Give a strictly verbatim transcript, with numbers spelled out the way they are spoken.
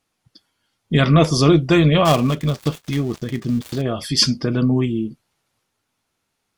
Yerna teẓriḍ d ayen yuɛren akken ad tafeḍ yiwet ad ak-d-temmeslay ɣef yisental am wiyi.